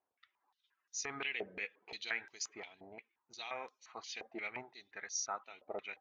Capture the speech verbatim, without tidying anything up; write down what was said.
Sembrerebbe che già in questi anni Zhao fosse attivamente interessata al progetto